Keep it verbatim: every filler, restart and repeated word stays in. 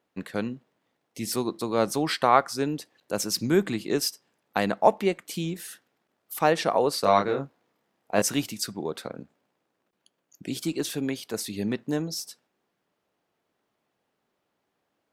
können, die so, sogar so stark sind, dass es möglich ist, eine objektiv falsche Aussage als richtig zu beurteilen. Wichtig ist für mich, dass du hier mitnimmst,